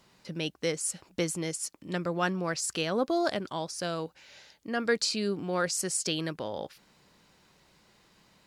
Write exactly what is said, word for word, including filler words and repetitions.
to make this business, number one, more scalable, and also, number two, more sustainable.